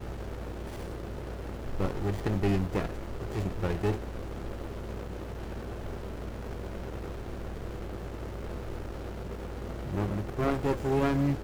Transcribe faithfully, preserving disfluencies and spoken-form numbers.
but we're just going to be in debt, which isn't very good. We're going to try and get to the end.